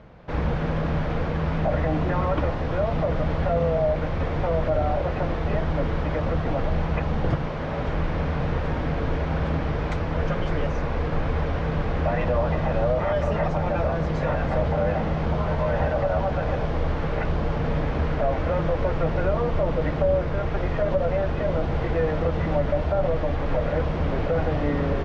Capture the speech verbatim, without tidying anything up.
Argentina ocho veintidós, autorizado desplegado para ocho mil diez, notifique próximo. ocho mil diez. Marido, generador. A ver si pasamos la transición. Austrando cuatro cero dos, autorizado el tren inicial para Nietzsche, notifique próximo alcanzado con su correo detrás de